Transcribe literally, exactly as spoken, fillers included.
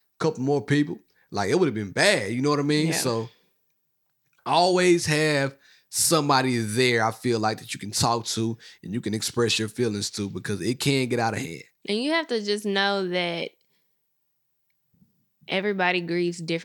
a couple more people, like it would have been bad. You know what I mean? Yeah. So always have somebody there, I feel like, that you can talk to and you can express your feelings to, because it can get out of hand. And you have to just know that everybody grieves differently.